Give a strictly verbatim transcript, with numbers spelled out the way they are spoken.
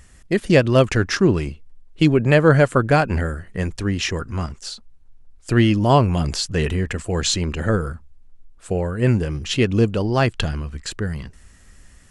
If he had loved her truly, he would never have forgotten her in three short months. Three long months they had heretofore seemed to her, for in them she had lived a lifetime of experience.